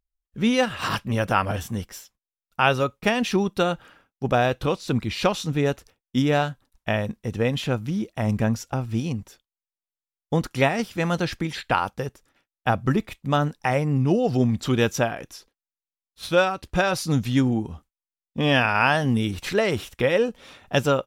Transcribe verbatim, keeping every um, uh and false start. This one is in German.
Wir hatten ja damals nix. Also kein Shooter, wobei trotzdem geschossen wird, eher ein Adventure wie eingangs erwähnt. Und gleich, wenn man das Spiel startet, erblickt man ein Novum zu der Zeit. Third-Person-View. Ja, nicht schlecht, gell? Also